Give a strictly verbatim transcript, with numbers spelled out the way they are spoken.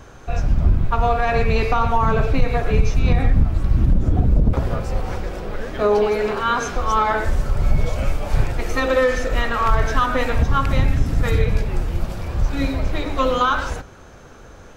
I've already made Balmoral a favourite each year. So we'll ask our exhibitors in our Champion of Champions to do two, two full laps.